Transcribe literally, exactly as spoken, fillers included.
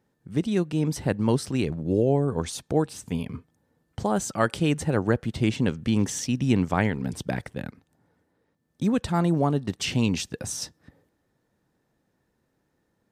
Video games had mostly a war or sports theme. Plus, arcades had a reputation of being seedy environments back then. Iwatani wanted to change this.